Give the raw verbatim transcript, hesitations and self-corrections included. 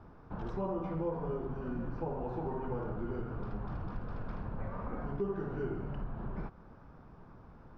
Ислам очень важно, и ислам особое внимание уделяет этому. Не только вере.